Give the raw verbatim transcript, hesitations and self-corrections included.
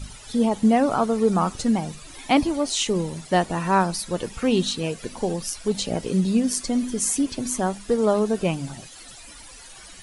He had no other remark to make, and he was sure that the house would appreciate the course which had induced him to seat himself below the gangway.